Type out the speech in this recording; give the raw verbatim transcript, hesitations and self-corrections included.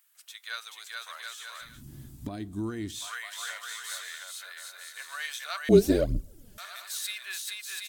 together with Christ, by grace, and raised up with him, and seated